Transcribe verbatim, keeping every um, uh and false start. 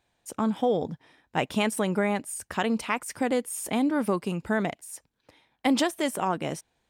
on hold by canceling grants, cutting tax credits, and revoking permits. And just this August,